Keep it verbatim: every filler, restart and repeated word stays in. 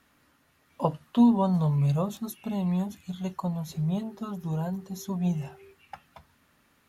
Obtuvo numerosos premios y reconocimientos durante su vida.